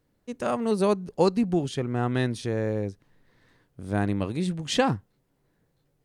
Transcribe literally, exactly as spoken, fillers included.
טוב, נו, זה עוד, עוד דיבור של מאמן ש... ואני מרגיש בושה.